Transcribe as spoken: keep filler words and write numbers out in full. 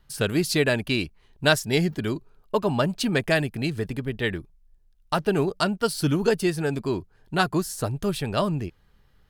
Service చేయడానికి నా స్నేహితుడు ఒక మంచి మెకానిక్ని వెతికిపెట్టాడు, అతను అంత సులువుగా చేసినందుకు నాకు సంతోషంగా ఉంది.